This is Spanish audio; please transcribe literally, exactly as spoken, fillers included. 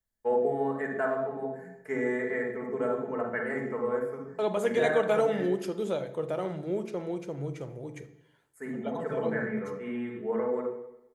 cómo estaba como que eh, estructurado como la pelea y todo eso. Lo que pasa es Y que le ya cortaron cuando, mucho, tú sabes, cortaron mucho, mucho, mucho, mucho. sí, La mucho cortaron mucho. contenido. Y World of War-